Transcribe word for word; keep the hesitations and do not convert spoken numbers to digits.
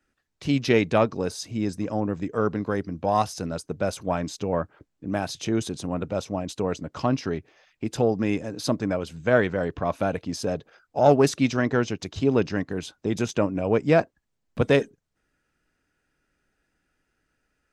T J Douglas. He is the owner of the Urban Grape in Boston. That's the best wine store in Massachusetts and one of the best wine stores in the country. He told me something that was very, very prophetic. He said, all whiskey drinkers or tequila drinkers, they just don't know it yet, but they,